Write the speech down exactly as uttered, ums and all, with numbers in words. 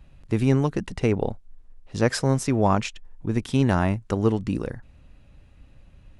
Vivian looked at the table. His Excellency watched, with a keen eye, the little dealer.